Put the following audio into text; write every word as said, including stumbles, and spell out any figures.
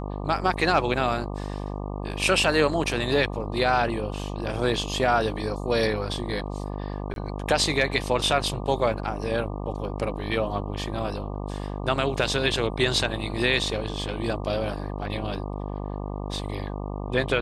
Má- más que nada porque no, eh, yo ya leo mucho en inglés por diarios, las redes sociales, videojuegos, así que eh, casi que hay que esforzarse un poco a, a leer un poco el propio idioma, porque si no, lo- no me gusta hacer eso que piensan en inglés y a veces se olvidan palabras en español. Así que dentro